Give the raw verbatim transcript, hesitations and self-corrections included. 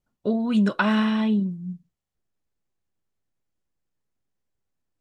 Uy, no, ay.